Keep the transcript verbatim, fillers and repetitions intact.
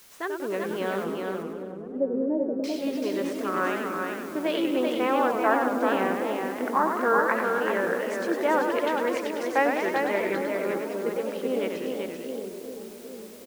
Something of him. Excuse me this time, for the evenings now are dark and damp, and Arthur, I fear, is too delicate to risk exposure to their influence with impunity.